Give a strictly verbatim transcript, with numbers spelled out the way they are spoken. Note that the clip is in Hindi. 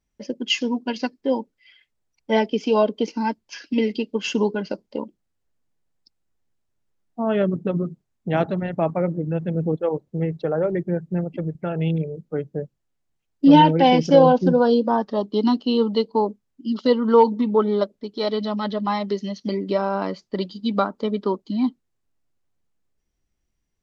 ऐसे कुछ शुरू कर सकते हो, या किसी और के साथ मिलके कुछ शुरू कर सकते हो। हाँ यार मतलब, यहाँ तो मेरे पापा का बिजनेस है, मैं सोचा उसमें चला जाओ, लेकिन उसमें मतलब इतना नहीं है पैसे। तो मैं यार वही सोच पैसे, रहा हूँ और फिर कि वही बात रहती है ना कि देखो, फिर लोग भी बोलने लगते कि अरे जमा जमाए बिजनेस मिल गया, इस तरीके की बातें भी तो होती हैं।